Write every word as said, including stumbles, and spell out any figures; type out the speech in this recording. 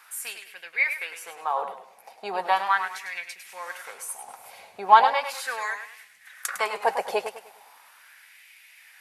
seat for the rear-facing mode, you would then want to turn it to forward-facing. You want to make sure that you put the kick